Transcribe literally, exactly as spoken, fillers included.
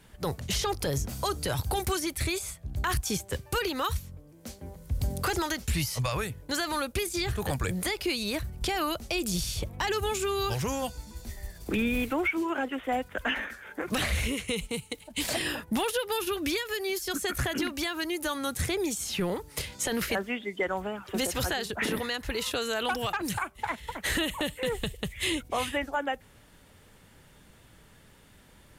Donc, chanteuse, auteure, compositrice, artiste polymorphe. Quoi demander de plus ? Ah bah oui. Nous avons le plaisir d'accueillir K O Heidi. Allô, bonjour. Bonjour. Oui, bonjour, Radio sept. Bonjour, bonjour, bienvenue sur cette radio, bienvenue dans notre émission. Ça nous fait... Ah zut, j'ai dit à l'envers. Mais c'est pour radio. ça, je, je remets un peu les choses à l'endroit. On faisait le droit de